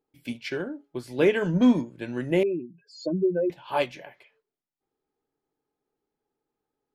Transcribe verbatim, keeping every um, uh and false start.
feature was later moved and renamed Sunday Night Hijack.